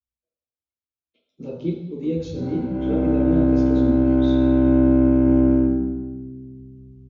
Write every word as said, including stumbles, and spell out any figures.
L'equip podia accedir ràpidament a aquestes màquines.